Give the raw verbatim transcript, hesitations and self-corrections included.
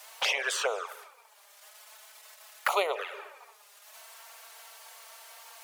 You to serve. Clearly.